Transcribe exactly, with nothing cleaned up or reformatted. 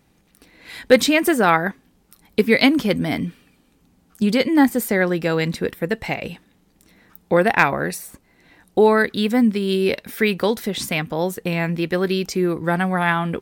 But chances are, if you're in Kidmin, you didn't necessarily go into it for the pay, or the hours, or even the free goldfish samples and the ability to run around